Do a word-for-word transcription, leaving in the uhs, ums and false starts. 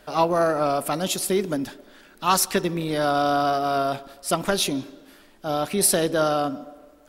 Our uh, financial statement asked me uh, some question. Uh, he said, uh,